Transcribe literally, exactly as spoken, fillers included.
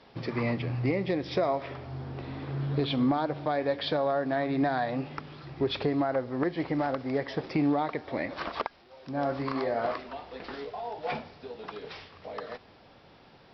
to the engine. The engine itself is a modified X L R ninety-nine, which came out of originally came out of the X fifteen rocket plane. Now the uh,